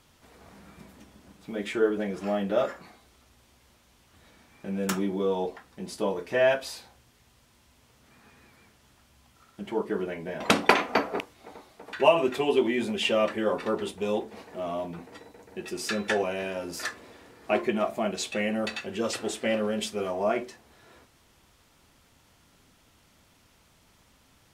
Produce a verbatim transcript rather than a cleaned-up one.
to make sure everything is lined up. And then we will install the caps and torque everything down. A lot of the tools that we use in the shop here are purpose built. Um, it's as simple as I could not find a spanner, adjustable spanner wrench that I liked.